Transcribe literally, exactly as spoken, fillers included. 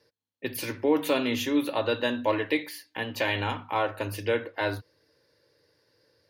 Its reports on issues other than politics and China are considered as